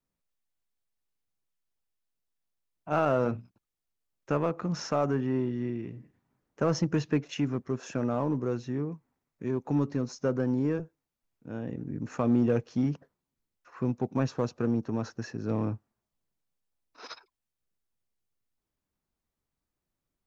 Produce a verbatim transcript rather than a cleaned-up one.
Ah, tava cansado de, de- Tava sem perspectiva profissional no Brasil. Eu, como eu tenho cidadania, né, e família aqui, foi um pouco mais fácil para mim tomar essa decisão, né?